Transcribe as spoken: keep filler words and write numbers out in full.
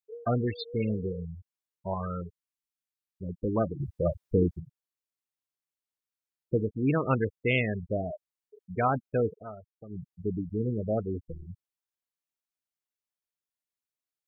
understanding our like, beloved God chosen. Because if we don't understand that God chose us from the beginning of everything,